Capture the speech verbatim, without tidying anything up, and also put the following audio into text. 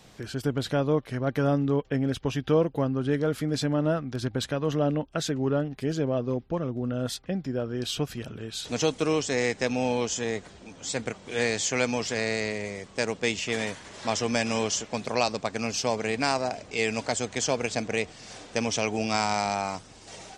Es este pescado que va quedando en el expositor cuando llega el fin de semana. Desde Pescados Lano aseguran que es llevado por algunas entidades sociales. Nosotros eh, temos eh, sempre eh, solemos eh, ter o peixe máis ou menos controlado para que non sobre nada, e no caso que sobre sempre temos algunha